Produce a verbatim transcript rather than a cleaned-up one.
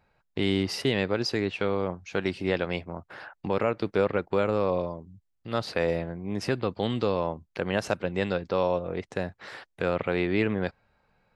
Y sí, me parece que yo, yo elegiría lo mismo. Borrar tu peor recuerdo, no sé, en cierto punto terminás aprendiendo de todo, ¿viste? Pero revivir mi